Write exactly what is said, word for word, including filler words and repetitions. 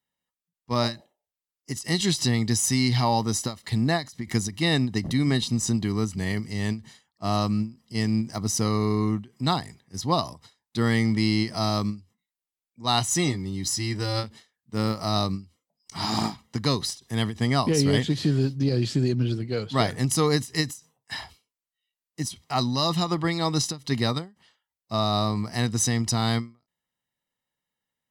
But it's interesting to see how all this stuff connects because, again, they do mention Syndulla's name in um, in episode nine as well. During the um, last scene, you see the the um, the ghost and everything else. Yeah, you right? actually see the yeah, you see the image of the ghost. Right, yeah. And so it's it's it's. I love how they're bringing all this stuff together, um, and at the same time,